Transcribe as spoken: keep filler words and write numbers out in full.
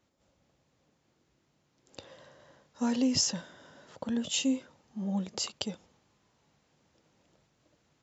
алиса включи мультики